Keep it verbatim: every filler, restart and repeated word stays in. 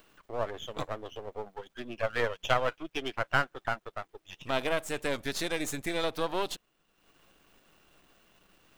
cuore, insomma, quando sono con voi. Quindi davvero ciao a tutti e mi fa tanto tanto tanto piacere. Ma grazie a te, è un piacere risentire la tua voce.